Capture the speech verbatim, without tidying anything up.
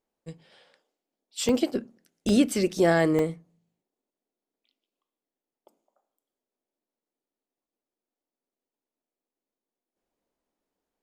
Çünkü iyi trik yani.